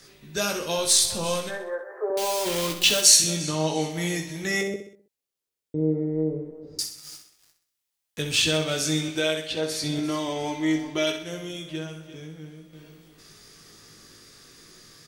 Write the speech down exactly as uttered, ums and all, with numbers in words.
در آستانه تو کسی ناامید نیست. امشب از این در کسی ناامید بر نمیگرده.